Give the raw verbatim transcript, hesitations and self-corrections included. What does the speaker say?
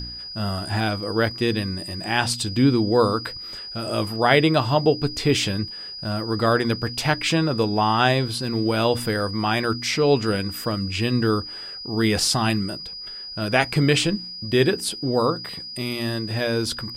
uh, have erected and, and asked to do the work uh, of writing a humble petition uh, regarding the protection of the lives and welfare of minor children from gender reassignment. Uh, that commission did its work and has completed